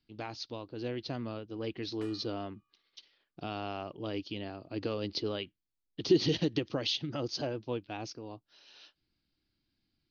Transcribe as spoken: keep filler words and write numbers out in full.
basketball because every time uh, the Lakers lose, um, uh, like you know, I go into like depression mode, so I avoid basketball.